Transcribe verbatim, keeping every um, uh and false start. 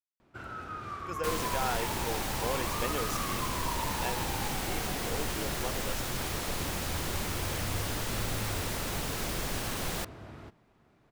Because there was a guy called Mornings Manuals here, and he's all in front of us.